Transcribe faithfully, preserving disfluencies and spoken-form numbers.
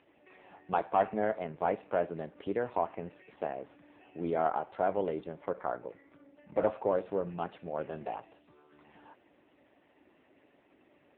My partner and Vice President Peter Hawkins says we are a travel agent for cargo. But of course, we're much more than that.